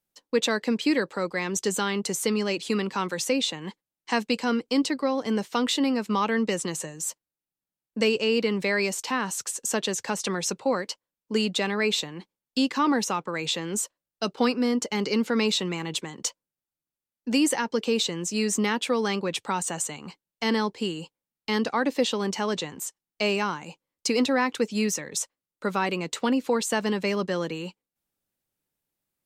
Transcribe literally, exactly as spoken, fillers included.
which are computer programs designed to simulate human conversation, have become integral in the functioning of modern businesses. They aid in various tasks such as customer support, lead generation, e-commerce operations, appointment and information management. These applications use natural language processing, N L P, and artificial intelligence, A I, to interact with users, providing a twenty-four seven availability